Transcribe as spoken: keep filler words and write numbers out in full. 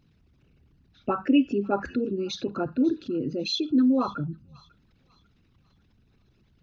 Покрытие фактурной штукатурки защитным лаком.